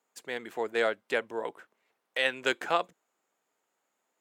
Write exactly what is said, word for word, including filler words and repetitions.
man before they are dead broke. And the cup